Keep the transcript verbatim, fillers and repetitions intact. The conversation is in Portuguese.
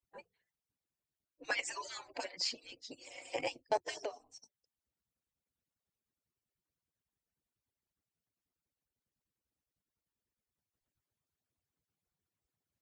Mas eu amo Paraty, aqui é, é encantador.